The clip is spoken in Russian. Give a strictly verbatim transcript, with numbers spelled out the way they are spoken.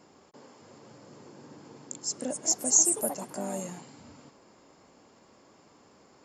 спасибо такая